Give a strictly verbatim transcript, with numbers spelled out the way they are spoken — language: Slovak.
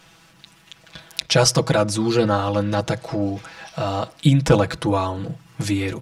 častokrát zúžená len na takú uh, intelektuálnu vieru.